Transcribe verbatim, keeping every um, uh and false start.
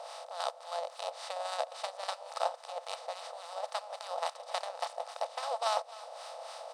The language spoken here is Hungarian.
napból, és, és ezzel a munkakérdéssel is úgy voltam, hogy jó, hát hogyha nem veszek sehova,